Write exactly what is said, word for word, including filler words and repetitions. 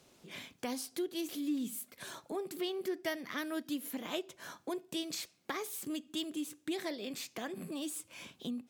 dass du das liest. Und wenn du dann auch noch die Freude und den Spaß, mit dem das Bücherl entstanden ist, in